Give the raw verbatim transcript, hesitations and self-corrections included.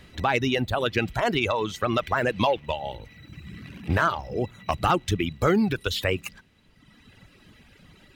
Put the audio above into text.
by the intelligent pantyhose from the planet Maltball. Now, about to be burned at the stake,